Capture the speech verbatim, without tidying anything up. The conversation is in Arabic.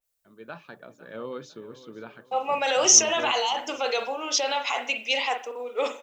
كان بيضحك اصلا، هو وشه وشه بيضحك في هما الفيلم، ما لقوش شنب شنب على ممتاز. قده فجابوا له شنب حد كبير حطوه له.